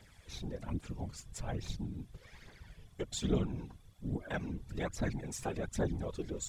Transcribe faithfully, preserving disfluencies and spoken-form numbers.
in Anführungszeichen Y U M, Leerzeichen Insta, Leerzeichen Nautilus